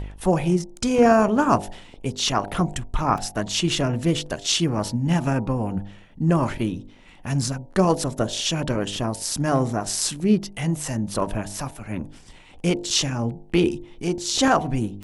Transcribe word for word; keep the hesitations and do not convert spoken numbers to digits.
For his dear love, it shall come to pass that she shall wish that she was never born, nor he, and the gods of the shadow shall smell the sweet incense of her suffering. It shall be, it shall be,